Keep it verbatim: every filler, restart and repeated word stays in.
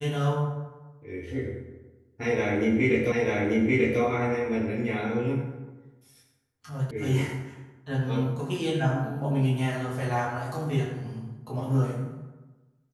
Thế đâu. Ừ. hay là nhiều khi là có hay là nhiều khi là có ai nên mình ở nhà luôn á. Rồi thì Ừ. Ờ, có khi là bọn mình ở nhà rồi phải làm lại công việc của mọi người.